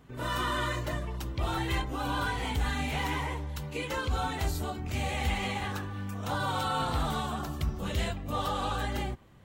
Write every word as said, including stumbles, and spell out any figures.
Panda pole pole naye kidogo nasogea. Oh, pole pole.